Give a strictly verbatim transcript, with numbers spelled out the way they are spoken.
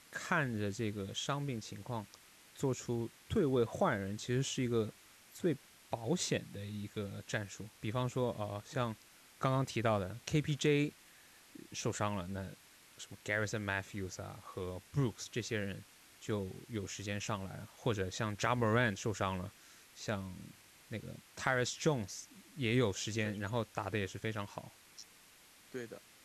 看着这个伤病情况做出退位换人，其实是一个最保险的一个战术。比方说呃，像刚刚提到的 K P J 受伤了，那什么 Garrison Matthews 啊和 Brooks 这些人就有时间上来，或者像 Ja Morant 受伤了，像那个 Tyus Jones 也有时间，然后打的也是非常好。对的，